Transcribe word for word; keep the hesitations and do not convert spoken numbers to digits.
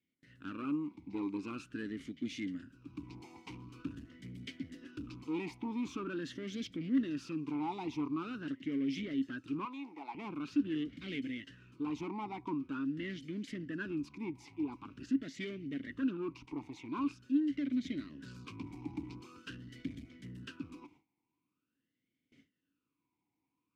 arran del desastre de Fukushima. L'estudi sobre les fosses comunes centrarà la jornada d'Arqueologia i Patrimoni de la Guerra Civil a l'Ebre. La jornada compta amb més d'un centenar d'inscrits i la participació de reconeguts professionals internacionals.